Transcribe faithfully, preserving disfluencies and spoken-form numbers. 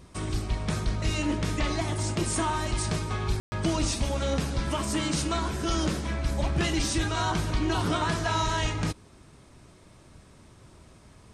In der letzten Zeit, wo ich wohne, was ich mache, und bin ich immer noch allein.